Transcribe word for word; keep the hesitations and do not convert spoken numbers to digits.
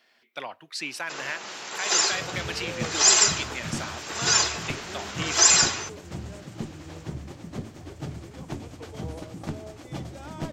ตลอดทุกซีซั่นนะฮะใครสนใจโปรแกรมบัญชีหรือธุรกิจเนี่ยสามารถติดต่อที่